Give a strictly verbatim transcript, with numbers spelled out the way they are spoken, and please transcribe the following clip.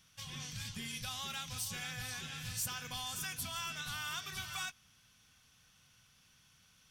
دیدارم باشه سرباز تو هم امر